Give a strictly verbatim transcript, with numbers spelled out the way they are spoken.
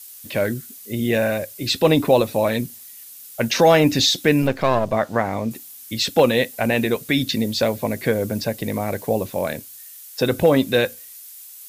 he uh, he spun in qualifying, and trying to spin the car back round, he spun it and ended up beaching himself on a curb and taking him out of qualifying, to the point that